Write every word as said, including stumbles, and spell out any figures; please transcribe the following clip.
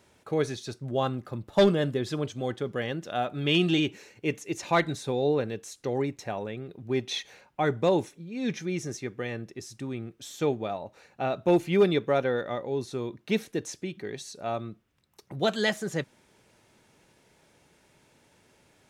Of course, it's just one component. There's so much more to a brand. Uh, mainly, it's it's heart and soul and it's storytelling, which are both huge reasons your brand is doing so well. Uh, both you and your brother are also gifted speakers. Um, what lessons have